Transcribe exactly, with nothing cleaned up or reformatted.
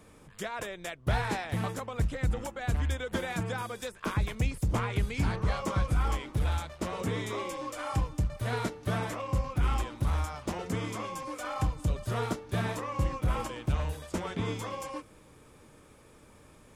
Got in that bag. A couple of cans of whoop ass. You did a good ass job of just eyeing me, spying me. I got my twin clock Brody. Cock back. Me and my homies. So drop that. We rolling on twenty.